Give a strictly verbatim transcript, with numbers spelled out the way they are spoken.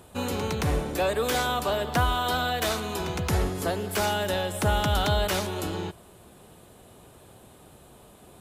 करुणावतारं संसारसारम्